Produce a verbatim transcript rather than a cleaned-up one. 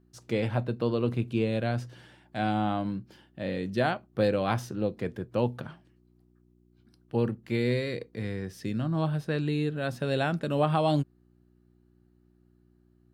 quéjate todo lo que quieras, um, eh, ya, pero haz lo que te toca. Porque eh, si no, no vas a salir hacia adelante, no vas a avanzar.